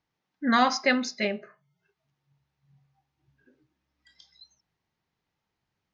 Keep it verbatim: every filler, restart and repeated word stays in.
Nós temos tempo.